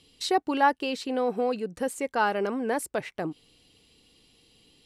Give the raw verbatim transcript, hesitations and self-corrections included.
शपुलाकेशिनोः युद्धस्य कारणं न स्पष्टम्।